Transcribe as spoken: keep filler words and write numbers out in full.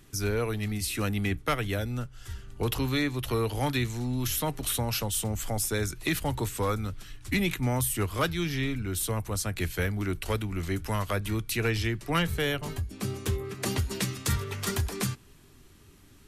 seize heures, une émission animée par Yann. Retrouvez votre rendez-vous cent pour cent chansons françaises et francophones uniquement sur Radio G, le cent un point cinq F M ou le w w w point radio tiret g point f r.